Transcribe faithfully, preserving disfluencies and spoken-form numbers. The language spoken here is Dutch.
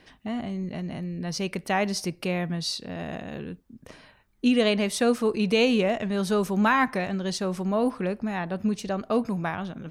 Hè? En, en, en nou, zeker tijdens de kermis... Uh, iedereen heeft zoveel ideeën en wil zoveel maken en er is zoveel mogelijk. Maar ja, dat moet je dan ook nog maar...